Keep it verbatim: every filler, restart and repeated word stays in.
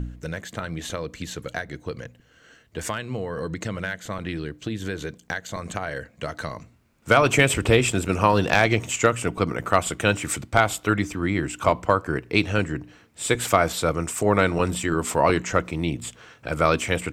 the next time you sell a piece of ag equipment. To find more or become an Axon dealer, please visit axon tire dot com. Valley Transportation has been hauling ag and construction equipment across the country for the past thirty-three years. Call Parker at eight hundred, six five seven, four nine one zero for all your trucking needs. At Valley Transportation,